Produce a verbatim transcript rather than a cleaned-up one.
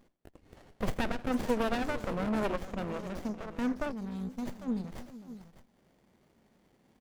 Estaba considerado como uno de los premios más importantes de la ciencia universal.